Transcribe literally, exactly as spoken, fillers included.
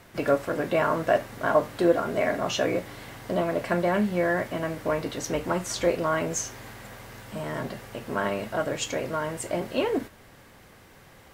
to go further down, but I'll do it on there and I'll show you. And I'm going to come down here and I'm going to just make my straight lines and make my other straight lines and in.